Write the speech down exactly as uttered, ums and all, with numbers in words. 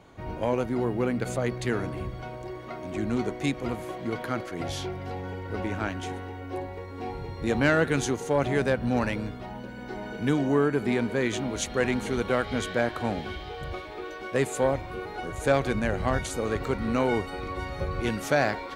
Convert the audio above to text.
All of you were willing to fight tyranny, and you knew the people of your countries were behind you. The Americans who fought here that morning knew word of the invasion was spreading through the darkness back home. They fought or felt in their hearts, though they couldn't know in fact,